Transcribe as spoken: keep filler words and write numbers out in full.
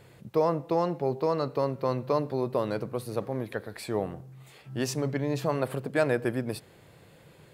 Тон, тон, полтона, тон, тон, тон, полутон. Это просто запомнить как аксиому. Если мы перенесем на фортепиано, это видно.